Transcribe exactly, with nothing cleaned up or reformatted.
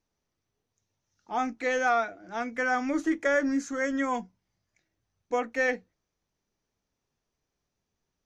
Aunque la, aunque la música es mi sueño, porque